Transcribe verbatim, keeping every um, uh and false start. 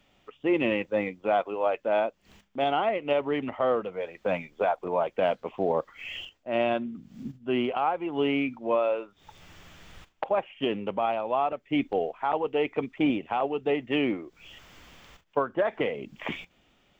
seen anything exactly like that. Man, I ain't never even heard of anything exactly like that before. And the Ivy League was questioned by a lot of people. How would they compete? How would they do? For decades.